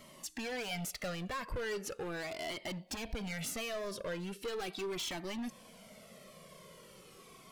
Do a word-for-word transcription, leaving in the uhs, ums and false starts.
experienced going backwards or a, a dip in your sales, or you feel like you were struggling with